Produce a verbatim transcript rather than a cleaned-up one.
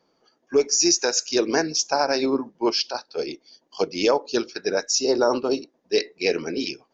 Plu ekzistas kiel memstaraj urboŝtatoj hodiaŭ kiel federaciaj landoj de Germanio.